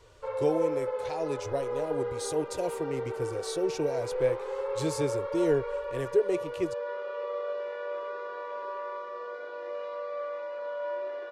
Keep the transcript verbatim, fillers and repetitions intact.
going to college right now would be so tough for me because that social aspect just isn't there. And if they're making kids